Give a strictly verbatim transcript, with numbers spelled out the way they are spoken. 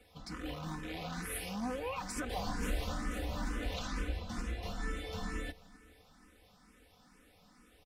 to be more flexible.